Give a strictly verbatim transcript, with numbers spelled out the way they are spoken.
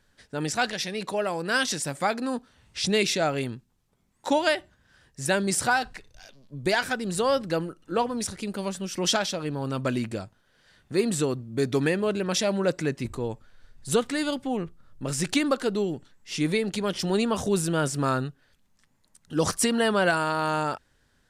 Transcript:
זה המשחק השני כל העונה שספגנו שני שערים. קורה. זה המשחק, ביחד עם זאת, גם לא הרבה משחקים כבשנו שלושה שערים העונה בליגה. ועם זאת, בדומה מאוד למה שהיה מול אתלטיקו, זאת ליברפול. מחזיקים בכדור שבעים, כמעט שמונים אחוז מהזמן, לוחצים להם על, ה...